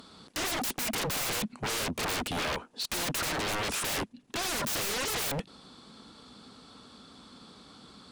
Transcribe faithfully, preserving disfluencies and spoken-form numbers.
Don't speak about it, wailed Pinocchio, still trembling with fright. Don't say it!